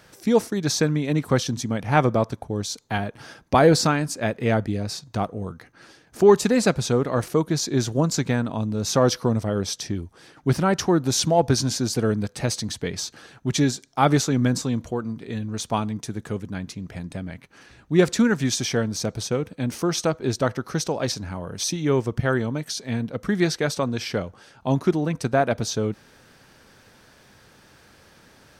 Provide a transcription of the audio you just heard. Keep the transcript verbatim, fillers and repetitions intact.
Feel free to send me any questions you might have about the course at bioscience at A I B S dot org. For today's episode, our focus is once again on the SARS coronavirus two, with an eye toward the small businesses that are in the testing space, which is obviously immensely important in responding to the covid nineteen pandemic. We have two interviews to share in this episode, and first up is Doctor Crystal Eisenhower, C E O of Aperiomics and a previous guest on this show. I'll include a link to that episode.